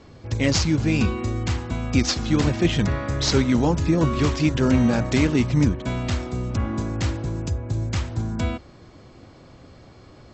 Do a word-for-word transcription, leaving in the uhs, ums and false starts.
S U V. It's fuel efficient, so you won't feel guilty during that daily commute.